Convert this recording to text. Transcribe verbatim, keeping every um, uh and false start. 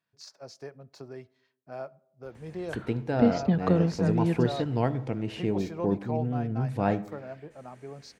Você tenta Pесня, é, fazer uma força enorme para mexer o corpo e não, não vai.